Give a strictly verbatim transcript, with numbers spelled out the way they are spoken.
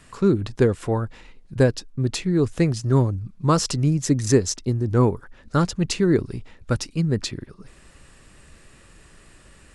Conclude, therefore, that material things known must needs exist in the knower, not materially, but immaterially.